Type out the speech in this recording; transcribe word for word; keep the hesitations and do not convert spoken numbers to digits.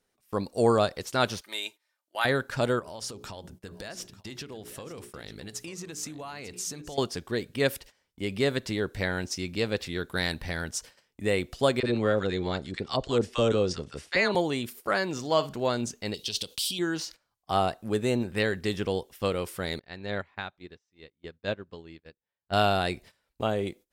from Aura. It's not just me. Wirecutter also called it the best digital photo frame, and it's easy to see why. It's simple. It's a great gift. You give it to your parents. You give it to your grandparents. They plug it in wherever they want. You can upload photos of the family, friends, loved ones, and it just appears uh, within their digital photo frame, and they're happy to see it. You better believe it. Uh, I, my